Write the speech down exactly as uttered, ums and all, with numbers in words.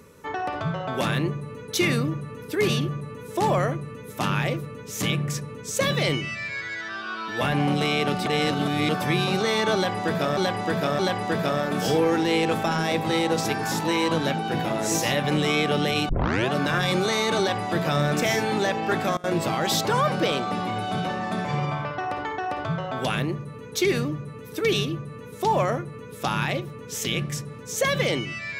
One, two, three, four, five, six, seven. One little, two little, little, three little leprechaun, leprechaun, leprechauns. Four little, five little, six little leprechauns. Seven little, eight little, nine little leprechauns. Ten leprechauns are stomping. One, two, three, four, five, six, seven.